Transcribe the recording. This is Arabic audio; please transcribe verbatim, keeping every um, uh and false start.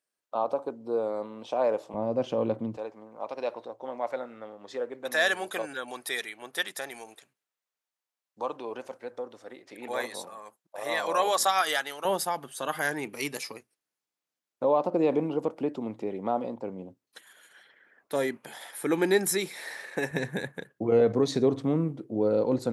أعتقد مش عارف، ما أقدرش أقول لك مين تالت مين. أعتقد هي كانت هتكون مجموعة فعلا مثيرة جدا. بتهيألي ممكن مونتيري مونتيري تاني ممكن برضه. ريفر بليت برضه فريق تقيل كويس. اه هي اوراوا صعب يعني، اوراوا صعب بصراحة يعني، بعيدة شوية. هو أعتقد هي بين ريفر بليت ومونتيري مع انتر ميلان. طيب فلومينينزي وبروسيا دورتموند وأولسن